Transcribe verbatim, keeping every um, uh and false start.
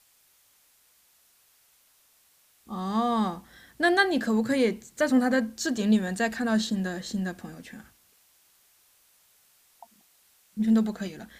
哦，那那你可不可以再从他的置顶里面再看到新的新的朋友圈啊？完全都不可以了。